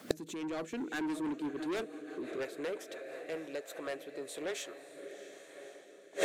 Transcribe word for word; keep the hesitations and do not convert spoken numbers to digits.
It's a change option. I'm just going to keep it here. We'll press next and let's commence with installation.